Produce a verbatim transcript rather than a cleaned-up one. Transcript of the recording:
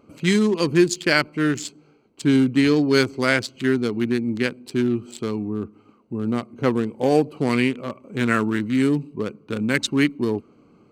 few of his chapters to deal with last year that we didn't get to, so we're we're not covering all twenty uh, in our review, but uh, next week we'll